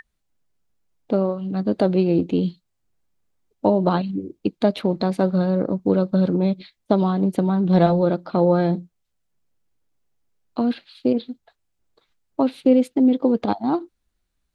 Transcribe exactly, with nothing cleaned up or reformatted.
तो मैं तो तभी गई थी। ओ भाई, इतना छोटा सा घर और पूरा घर में सामान ही सामान भरा हुआ रखा हुआ है। और फिर और फिर इसने मेरे को बताया